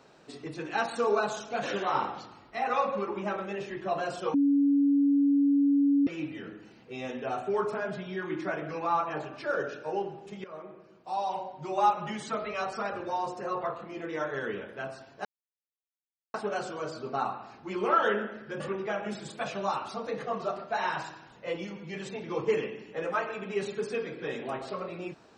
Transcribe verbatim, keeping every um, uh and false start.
It's an S O S Special Ops. At Oakwood, we have a ministry called S O S Savior. And uh, four times a year, we try to go out as a church, old to young, all go out and do something outside the walls to help our community, our area. That's, that's what S O S is about. We learn that when you got to do some special ops, something comes up fast, and you, you just need to go hit it. And it might need to be a specific thing, like somebody needs